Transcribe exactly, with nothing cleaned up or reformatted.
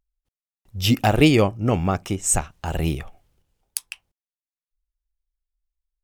Ji ariyo nomaki sa ariyo.